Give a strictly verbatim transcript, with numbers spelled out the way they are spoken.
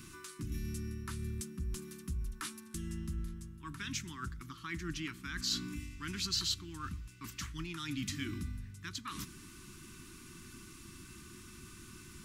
Our benchmark of the Hydro G F X renders us a score of twenty ninety-two. That's about